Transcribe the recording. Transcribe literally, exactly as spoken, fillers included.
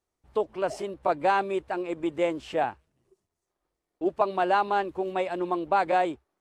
tuklasin pa gamit ang ebidensya upang malaman kung may anumang bagay